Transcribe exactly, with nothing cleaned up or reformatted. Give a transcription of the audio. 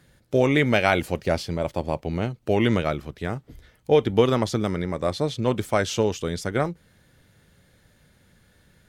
Πολύ μεγάλη φωτιά σήμερα αυτά που θα πούμε. Πολύ μεγάλη φωτιά. Ότι μπορείτε να μας στέλνετε τα μηνύματά σας. Notify Show στο Instagram.